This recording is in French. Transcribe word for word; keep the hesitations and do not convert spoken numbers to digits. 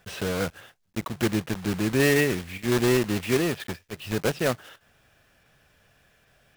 euh, découper des têtes de bébés, violer, les violer, parce que c'est ça qui s'est passé. Hein.